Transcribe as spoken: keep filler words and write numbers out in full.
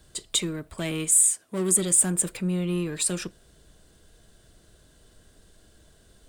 to replace, what was it, a sense of community or social